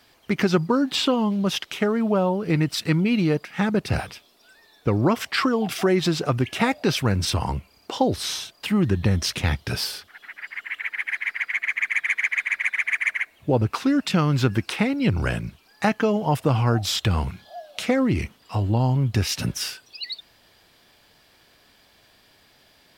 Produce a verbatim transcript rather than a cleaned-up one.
because a bird's song must carry well in its immediate habitat. The rough-trilled phrases of the cactus wren song pulse through the dense cactus, while the clear tones of the canyon wren echo off the hard stone, carrying a long distance.